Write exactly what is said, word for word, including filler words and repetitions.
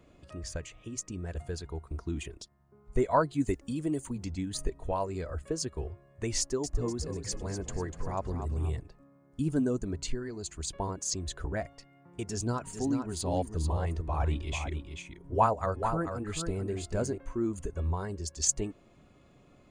making such hasty metaphysical conclusions. They argue that even if we deduce that qualia are physical, they still pose an explanatory problem in the end. Even though the materialist response seems correct, it does not fully resolve the mind-body issue. While our current understanding doesn't prove that the mind is distinct